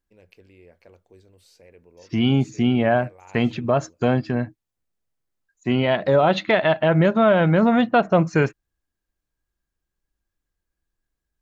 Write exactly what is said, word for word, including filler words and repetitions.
naquele, aquela coisa no cérebro, logo que Sim, você sim, é. relaxa Sente aquilo. bastante, né? Sim, é, eu acho que é, é a mesma, é a mesma meditação que você